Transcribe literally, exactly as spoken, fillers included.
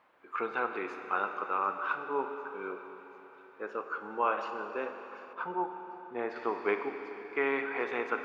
그런 사람들이 많았거든. 한국에서 근무하시는데 한국 내에서도 외국계 회사에서